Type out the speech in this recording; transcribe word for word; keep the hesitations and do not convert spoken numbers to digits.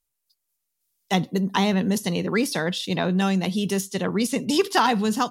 I, I haven't missed any of the research, you know, knowing that he just did a recent deep dive was helpful.